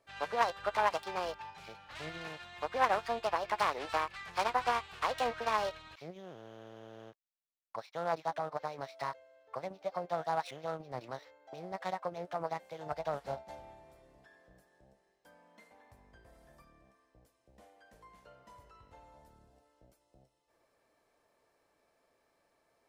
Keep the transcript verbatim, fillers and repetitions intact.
僕は行くことはできない。す、すー。僕はローソンでバイトがあるんだ。さらばだ、アイキャンフライ。すー。ご視聴ありがとうございました。これにて本動画は終了になります。みんなからコメントもらってるのでどうぞ。